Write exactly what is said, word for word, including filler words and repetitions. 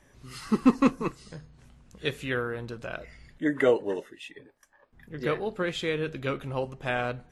If you're into that. Your goat will appreciate it. Your goat yeah. will appreciate it. The goat can hold the pad.